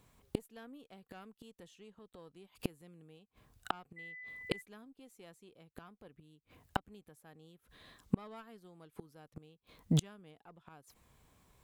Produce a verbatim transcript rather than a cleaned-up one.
اسلامی احکام کی تشریح و توضیح کے ضمن میں آپ نے اسلام کے سیاسی احکام پر بھی اپنی تصانیف، مواعظ و ملفوظات میں جامع ابحاث